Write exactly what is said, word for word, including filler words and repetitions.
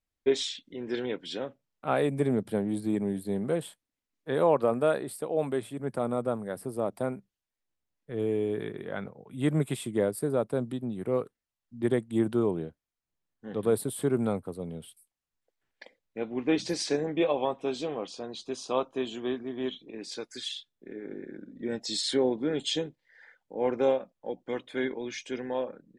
beş indirim yapacağım. Ha, indirim yapacağım yüzde yirmi, yüzde yirmi beş. E, oradan da işte on beş yirmi tane adam gelse zaten e, yani yirmi kişi gelse zaten bin euro direkt girdi oluyor. Hı hı. Dolayısıyla sürümden kazanıyorsun. Ya burada işte senin bir avantajın var. Sen işte saat tecrübeli bir e, satış e, yöneticisi olduğun için orada o portföy oluşturma